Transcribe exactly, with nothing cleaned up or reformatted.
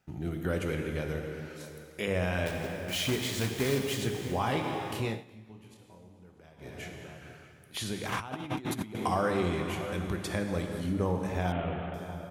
knew we graduated together. And she, she's like, Dave, she's like, why can't people just own their baggage? She's like, how do you get to be our age and pretend like you don't have